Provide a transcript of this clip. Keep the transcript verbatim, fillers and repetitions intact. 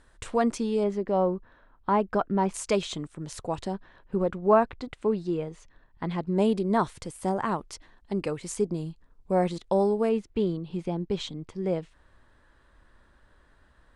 Twenty years ago, I got my station from a squatter who had worked it for years and had made enough to sell out and go to Sydney, where it had always been his ambition to live.